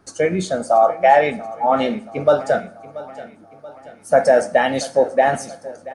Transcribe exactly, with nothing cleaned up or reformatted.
Traditions are carried on in Kimbaltan, such as Danish folk dancing.